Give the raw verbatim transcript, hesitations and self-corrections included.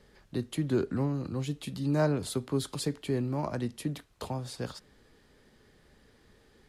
L'étude long- longitudinale s'oppose conceptuellement à l'étude transversale.